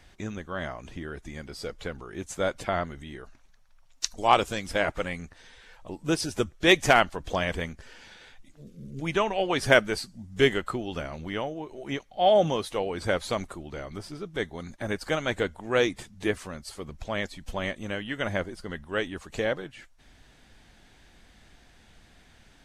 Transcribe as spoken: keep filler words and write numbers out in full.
in the ground here at the end of September. It's that time of year. A lot of things happening. This is the big time for planting. We don't always have this big a cool down. We, al we almost always have some cool down. This is a big one, and it's going to make a great difference for the plants you plant. You know, you're going to have, it's going to be a great year for cabbage.